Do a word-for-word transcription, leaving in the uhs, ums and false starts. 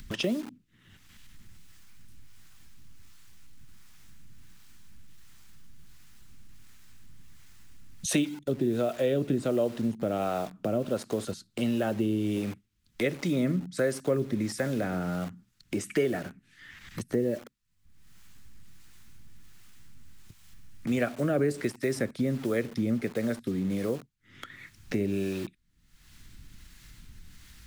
blockchain. Sí, he utilizado, he utilizado la Optimus para, para otras cosas. En la de R T M, ¿sabes cuál utilizan? La Stellar. Stellar. Mira, una vez que estés aquí en tu R T M, que tengas tu dinero, te,